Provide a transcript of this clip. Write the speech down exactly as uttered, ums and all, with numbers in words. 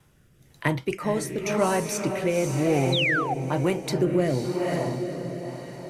And because the tribes declared war, I went to the well.